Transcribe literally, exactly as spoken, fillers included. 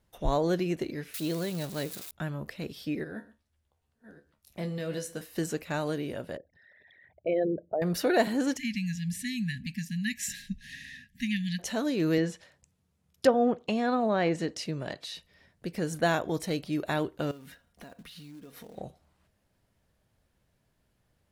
quality that you're feeling of like, I'm okay here, and notice the physicality of it. And I'm sort of hesitating as I'm saying that because the next thing I want to tell you is don't analyze it too much, because that will take you out of that beautiful